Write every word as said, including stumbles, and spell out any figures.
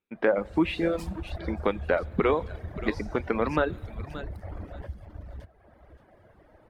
cincuenta Fusion, cincuenta Pro y cincuenta normal.